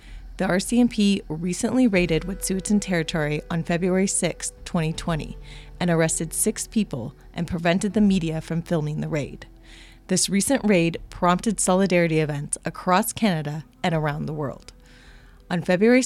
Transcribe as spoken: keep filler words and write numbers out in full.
The R C M P recently raided Wet'suwet'en territory on February sixth, twenty twenty, and arrested six people and prevented the media from filming the raid. This recent raid prompted solidarity events across Canada and around the world. On February